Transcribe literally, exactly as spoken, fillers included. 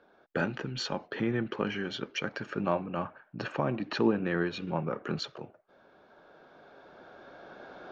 Bentham saw pain and pleasure as objective phenomena and defined utilitarianism on that principle.